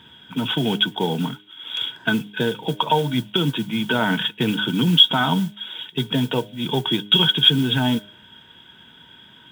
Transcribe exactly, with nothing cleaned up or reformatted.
naar voren te komen. En uh, ook al die punten die daarin genoemd staan, ik denk dat die ook weer terug te vinden zijn